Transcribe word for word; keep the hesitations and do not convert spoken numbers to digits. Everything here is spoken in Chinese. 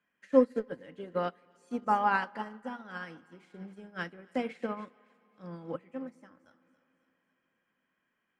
受损的这个细胞啊、肝脏啊以及神经啊，就是再生。嗯，我是这么想的。